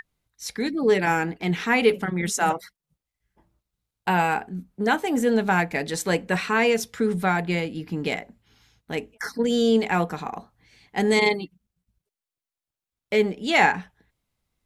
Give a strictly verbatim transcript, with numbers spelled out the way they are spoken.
screw the lid on, and hide it from yourself. Uh, nothing's in the vodka, just like the highest proof vodka you can get, like clean alcohol. And then, and yeah.